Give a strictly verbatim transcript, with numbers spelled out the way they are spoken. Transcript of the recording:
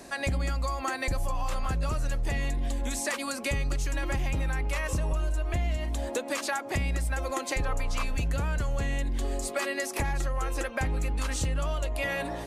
My nigga, we on go, my nigga, for all of my doors in the pen. You said you was gang, but you never hanged, and I guess it was a man. The picture I paint, it's never gonna change. R P G, we gonna win. Spending this cash around to the back, we can do this shit all again.